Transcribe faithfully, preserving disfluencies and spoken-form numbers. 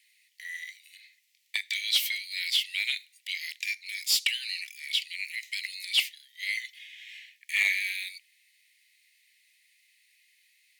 Uh, it does feel last minute, but I did not start on it last minute. I've been on this for a while, and